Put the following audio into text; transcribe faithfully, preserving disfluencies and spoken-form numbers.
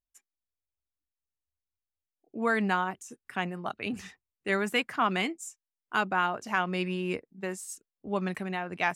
were not kind and loving. There was a comment about how maybe this woman coming out of the gas